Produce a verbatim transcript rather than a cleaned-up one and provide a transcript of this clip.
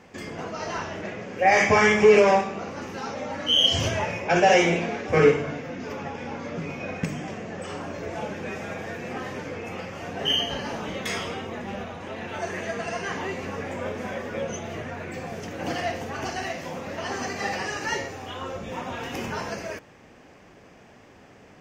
red point zero अंदर आइए थोड़ी